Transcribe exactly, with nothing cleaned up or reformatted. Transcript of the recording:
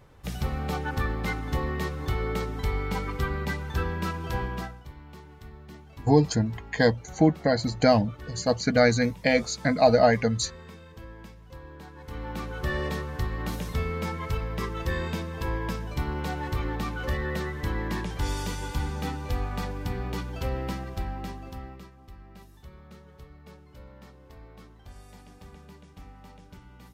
Woolton kept food prices down by subsidizing eggs and other items.